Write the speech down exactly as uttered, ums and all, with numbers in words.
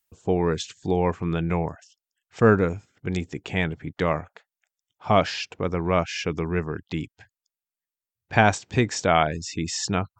the forest floor from the north, furtive beneath the canopy dark, hushed by the rush of the river deep. Past pigsties he snuck